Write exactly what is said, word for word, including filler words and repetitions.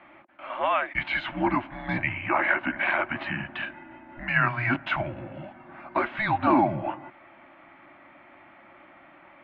Hi. It is one of many I have inhabited. Merely a tool. I feel no